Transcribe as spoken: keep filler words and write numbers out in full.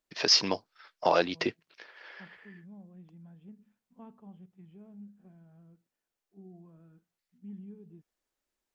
facilement, en réalité. Absolument, oui, j'imagine. Moi, quand j'étais jeune, euh, au euh, milieu des